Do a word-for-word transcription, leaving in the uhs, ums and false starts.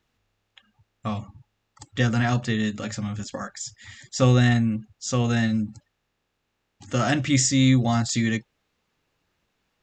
Oh, yeah. Then I updated like some of his sparks. So then, so then, the N P C wants you to